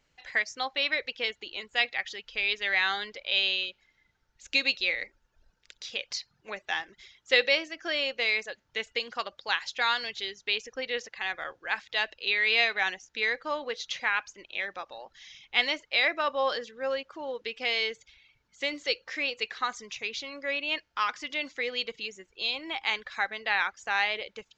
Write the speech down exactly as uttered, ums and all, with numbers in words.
personal favorite because the insect actually carries around a scuba gear kit with them. So basically there's a, this thing called a plastron, which is basically just a kind of a roughed up area around a spherical which traps an air bubble. And this air bubble is really cool because since it creates a concentration gradient, oxygen freely diffuses in and carbon dioxide diffuses